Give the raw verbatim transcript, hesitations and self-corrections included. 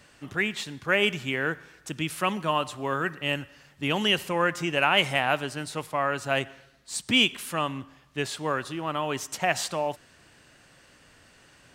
preached and prayed here to be from God's Word, and the only authority that I have is insofar as I speak from this Word. So you want to always test all